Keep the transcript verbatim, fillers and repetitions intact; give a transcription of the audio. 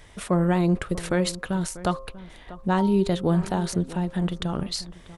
for ranked with first-class stock, valued at one thousand five hundred dollars.